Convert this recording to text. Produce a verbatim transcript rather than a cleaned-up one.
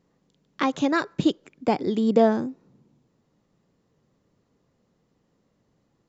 I cannot pick that leader